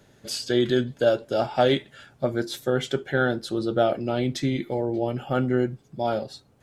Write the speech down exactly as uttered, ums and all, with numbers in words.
It stated that the height of its first appearance was about ninety or one hundred miles.